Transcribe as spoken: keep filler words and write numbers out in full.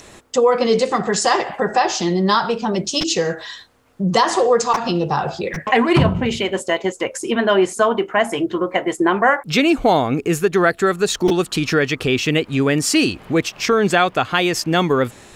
to work in a different profession and not become a teacher. That's what we're talking about here. I really appreciate the statistics, even though it's so depressing to look at this number. Ginny Huang is the director of the School of Teacher Education at U N C, which churns out the highest number of